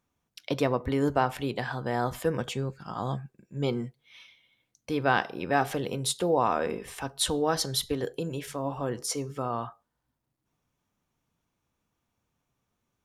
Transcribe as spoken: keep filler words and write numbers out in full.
at jeg var blevet, bare fordi der havde været femogtyve grader, men det var i hvert fald en stor øh, faktor, som spillede ind i forhold til, hvor